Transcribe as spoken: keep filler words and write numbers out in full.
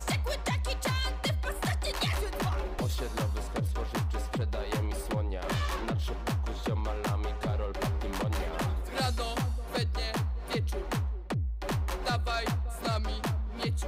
Osiedlowy sklep spożywczy sprzedaje mi słonia. Na trzepaku z ziomalami Karol Patimonia. Rano, we dnie, wieczór, dawaj z nami mieciu.